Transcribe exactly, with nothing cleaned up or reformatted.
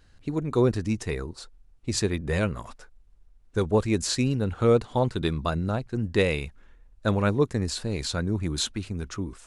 He wouldn't go into details. He said he dare not. That what he had seen and heard haunted him by night and day, and when I looked in his face I knew he was speaking the truth.